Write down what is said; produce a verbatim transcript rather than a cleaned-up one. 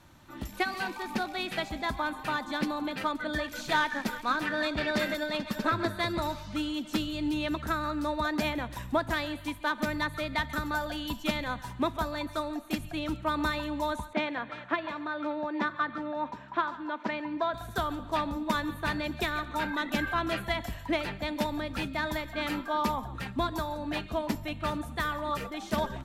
Tell them Sister Bass that she dep on spot. You know me come to lick shot. Mandling, diddling, diddling. Come and send off B G. Name call no one then. My time sister Verna said that I'm a legion. My following sound system from I was ten. I am alone, I don't have no friend. But some come once and them can't come again. For me say, let them go, me did I let them go. But now me come fi come star up the show.